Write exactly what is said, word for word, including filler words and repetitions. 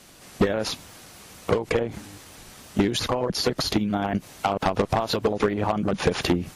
Yes. Okay. You scored sixty-nine out of a possible three hundred fifty.